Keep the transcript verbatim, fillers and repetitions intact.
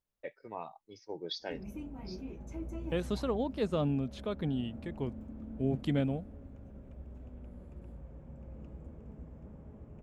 で熊に遭遇したりとかして。え、そしたら OK さんの近くに結構大きめの